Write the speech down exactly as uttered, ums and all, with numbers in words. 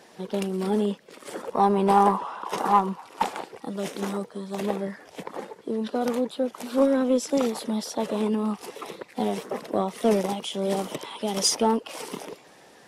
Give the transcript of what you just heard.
like any money, let me know. Um, I'd like to know because I've never even caught a woodchuck before. Obviously, it's my second animal. That I, well, third actually. I've got a skunk.